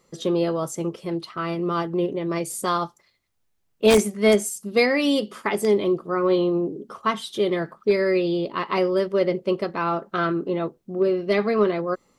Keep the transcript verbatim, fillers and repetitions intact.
Jamia Wilson, Kim Tai, and Maud Newton, and myself, is this very present and growing question or query I, I live with and think about, um, you know, with everyone I work with.